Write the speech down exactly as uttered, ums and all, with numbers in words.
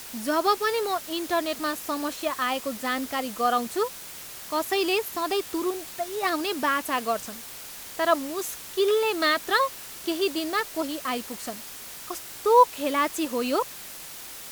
जब पनि म इन्टरनेटमा समस्या आएको जानकारी गराउँछु, कसैले सधैँ तुरुन्तै आउने वाचा गर्छन्, तर मुस्किलले मात्र केही दिनमा कोही आइपुग्छन्। कस्तो खेलाँची हो यो!